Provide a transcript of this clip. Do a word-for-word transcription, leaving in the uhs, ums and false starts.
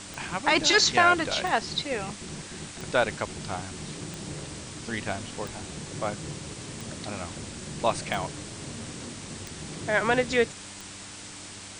Have I, I just yeah, found I've a died. chest too. I've died a couple times. Three times, four times, five. I don't know. Lost count. Alright, I'm gonna do a